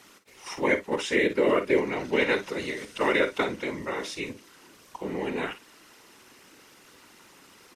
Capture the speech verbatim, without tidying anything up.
Fue poseedor de una buena trayectoria tanto en Brasil como en Argentina.